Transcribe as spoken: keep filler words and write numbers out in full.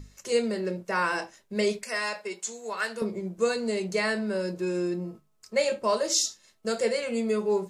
كامل متاع ميك اب et tout. عندهم une bonne gamme de nail polish. Donc هذا النيميرو